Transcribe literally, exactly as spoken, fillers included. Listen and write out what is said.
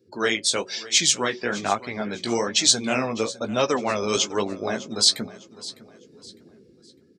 Great. So she's right there knocking on the door, and she's another, another one of those relentless. Com-